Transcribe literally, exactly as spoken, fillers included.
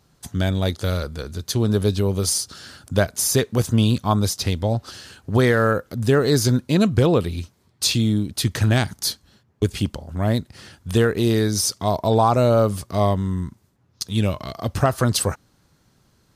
men like the, the, the two individuals that sit with me on this table, where there is an inability to to connect with people, right? There is a, a lot of, um, you know, a preference for